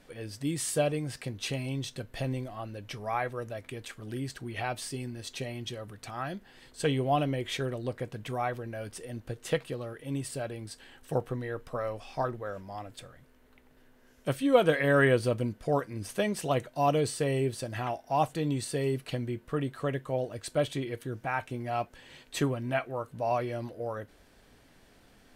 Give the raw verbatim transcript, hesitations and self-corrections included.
is these settings can change depending on the driver that gets released. We have seen this change over time, so you want to make sure to look at the driver notes, in particular any settings for Premiere Pro hardware monitoring. A few other areas of importance, things like autosaves and how often you save can be pretty critical, especially if you're backing up to a network volume or